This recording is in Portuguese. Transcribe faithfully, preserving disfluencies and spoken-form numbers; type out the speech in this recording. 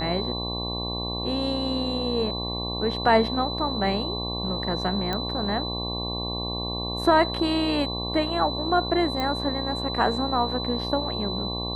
média. E os pais não estão bem no casamento, né? Só que tem alguma presença ali nessa casa nova que eles estão indo.